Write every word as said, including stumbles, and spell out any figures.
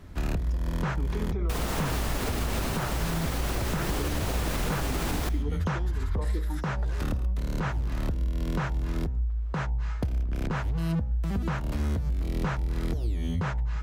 Sentente la configurazione del proprio computer.